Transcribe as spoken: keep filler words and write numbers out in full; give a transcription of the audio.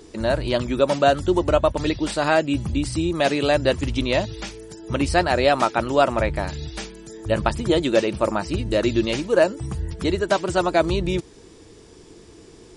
yang juga membantu beberapa pemilik usaha di D C, Maryland, dan Virginia mendesain area makan luar mereka. Dan pastinya juga ada informasi dari dunia hiburan. Jadi tetap bersama kami di